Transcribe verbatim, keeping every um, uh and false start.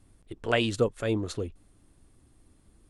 It blazed up famously.